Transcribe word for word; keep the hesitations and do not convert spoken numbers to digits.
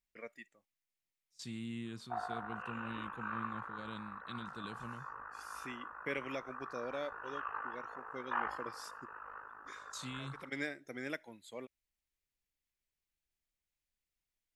ratito. Sí, eso se ha vuelto muy común, ¿no? Jugar en, en el teléfono. Sí, pero pues la computadora puedo jugar ju- juegos mejores. Sí, Aunque también, eh, también en la consola.